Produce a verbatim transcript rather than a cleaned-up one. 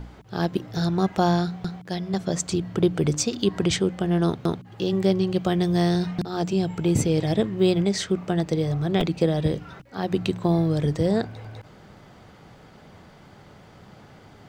ஆபி ஆமாப்பா, கண்ணை ஃபஸ்ட்டு இப்படி பிடிச்சி இப்படி ஷூட் பண்ணணும். எங்கே நீங்கள் பண்ணுங்க. ஆதியும் அப்படியே செய்கிறாரு. வேணும்னு ஷூட் பண்ண தெரியாத மாதிரி நடிக்கிறாரு. ஆபிக்கு கோவம் வருது.